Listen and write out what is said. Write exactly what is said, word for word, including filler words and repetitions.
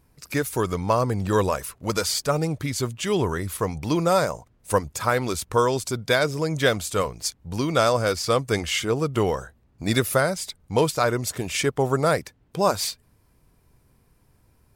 Gift for the mom in your life with a stunning piece of jewelry from Blue Nile. From timeless pearls to dazzling gemstones, Blue Nile has something she'll adore. Need it fast? Most items can ship overnight. Plus,